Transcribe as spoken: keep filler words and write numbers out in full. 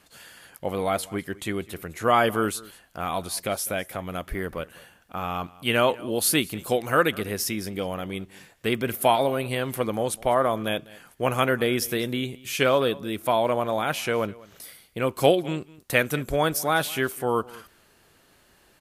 over the last week or two with different drivers. Uh, I'll discuss that coming up here, but um, you know, we'll see. Can Colton Herta get his season going? I mean, they've been following him for the most part on that one hundred Days to Indy show. They, they followed him on the last show, and you know, Colton tenth in points last year for